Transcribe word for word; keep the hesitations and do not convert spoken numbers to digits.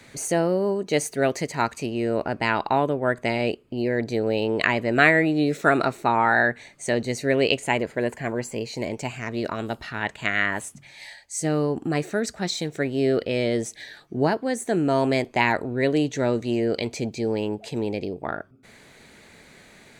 So just thrilled to talk to you about all the work that you're doing. I've admired you from afar, so just really excited for this conversation and to have you on the podcast. So my first question for you is, what was the moment that really drove you into doing community work?